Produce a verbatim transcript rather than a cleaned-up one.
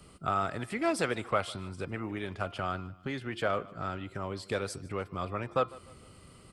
Uh, and if you guys have any questions that maybe we didn't touch on, please reach out. Uh, you can always get us at the Joy for Miles Running Club.